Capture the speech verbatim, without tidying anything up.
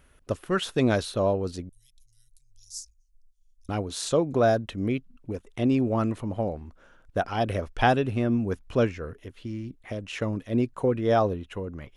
The first thing I saw was a I was so glad to meet with anyone from home that I'd have patted him with pleasure if he had shown any cordiality toward me.